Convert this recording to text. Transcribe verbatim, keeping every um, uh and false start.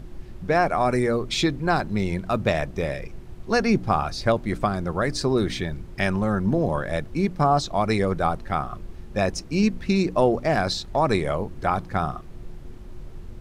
Bad audio should not mean a bad day. Let E P O S help you find the right solution and learn more at E P O S audio dot com. That's E P O S audio dot com.